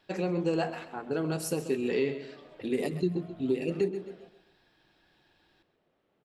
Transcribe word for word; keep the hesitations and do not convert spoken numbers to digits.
كلام من ده، لا احنا عندنا منافسه في اللي ايه، اللي يقدم اللي يقدم